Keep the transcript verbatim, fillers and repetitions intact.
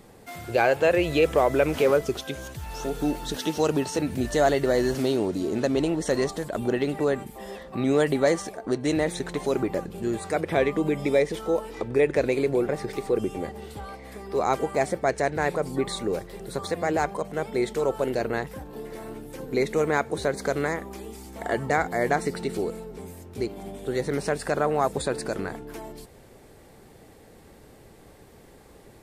ज़्यादातर ये प्रॉब्लम केवल सिक्सटी फोर बिट से नीचे वाले डिवाइसेस में ही हो रही है। In the meaning we suggested upgrading to A newer device with in eight sixty four bitter. जो इसका भी थर्टी टू बिट डिवाइस को अपग्रेड करने के लिए बोल रहा है सिक्सटी फोर बिट में। तो आपको कैसे पहचानना है आपका बिट स्लो है? तो सबसे पहले आपको अपना प्ले स्टोर ओपन करना है। प्ले स्टोर में आपको सर्च करना है एडा एडा सिक्सटी फोर। देख, तो जैसे मैं सर्च कर रहा हूँ आपको सर्च करना है।